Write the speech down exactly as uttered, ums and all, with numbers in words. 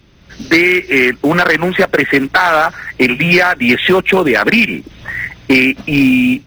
de eh, una renuncia presentada el día dieciocho de abril. Eh, y